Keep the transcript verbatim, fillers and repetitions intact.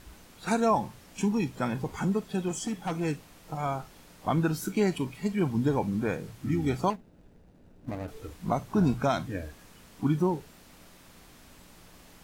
사령 중국 입장에서 반도체도 수입하게 다 마음대로 쓰게 해줘, 해주면 문제가 없는데 미국에서 막았어. 막으니까 예. 우리도